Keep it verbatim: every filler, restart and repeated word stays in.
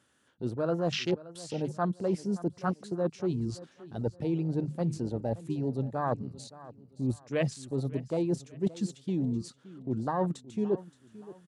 as well as their ships, and in some places the trunks of their trees, and the palings and fences of their fields and gardens, whose dress was of the gayest, richest hues, who loved tulip